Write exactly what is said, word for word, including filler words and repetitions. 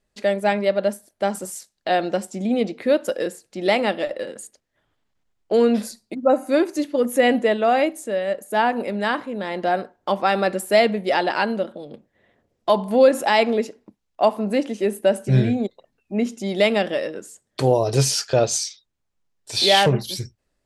sagen die aber, dass, dass, es, ähm, dass die Linie, die kürzer ist, die längere ist. Und über fünfzig Prozent der Leute sagen im Nachhinein dann auf einmal dasselbe wie alle anderen, obwohl es eigentlich offensichtlich ist, dass die Hm. Linie nicht die längere ist. Boah, das ist krass. Das ist Ja, schon ein das ist, bisschen.